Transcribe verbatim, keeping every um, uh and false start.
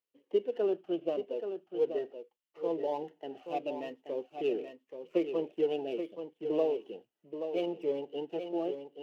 typically presented with this prolonged and heavy menstrual period, frequent urination, bloating, pain during intercourse,